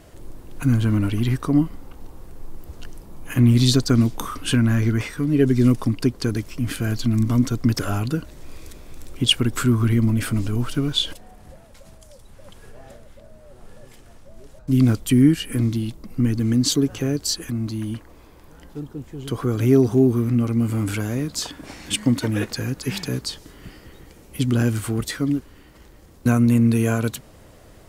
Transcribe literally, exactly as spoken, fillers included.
En dan zijn we naar hier gekomen. En hier is dat dan ook zijn eigen weg gegaan. Hier heb ik dan ook ontdekt dat ik in feite een band had met de aarde. Iets waar ik vroeger helemaal niet van op de hoogte was. Die natuur en die medemenselijkheid en die toch wel heel hoge normen van vrijheid, spontaneïteit, echtheid, is blijven voortgaan. Dan in de jaren